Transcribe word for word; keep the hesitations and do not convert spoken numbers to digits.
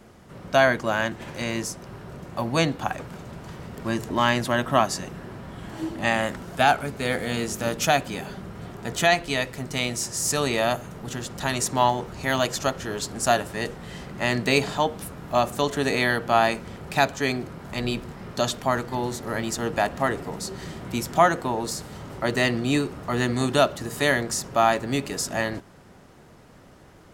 thyroid gland is a windpipe with lines right across it. And that right there is the trachea. The trachea contains cilia, which are tiny small hair-like structures inside of it, and they help uh, filter the air by capturing any dust particles or any sort of bad particles. These particles are then mute are then moved up to the pharynx by the mucus, and